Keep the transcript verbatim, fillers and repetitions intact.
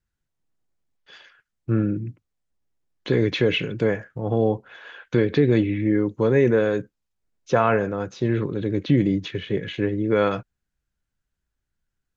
嗯，这个确实对，然后对这个与国内的家人啊、亲属的这个距离，确实也是一个